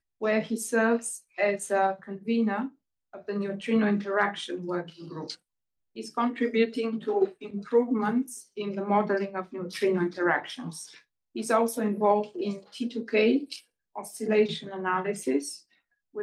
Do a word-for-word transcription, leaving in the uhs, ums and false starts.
where he serves as a convener of the neutrino interaction working group. He's contributing to improvements in the modeling of neutrino interactions. He's also involved in T two K oscillation analysis,